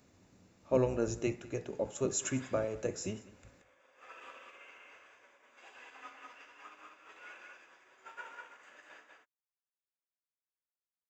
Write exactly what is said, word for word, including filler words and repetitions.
How long does it take to get to Oxford Street by taxi?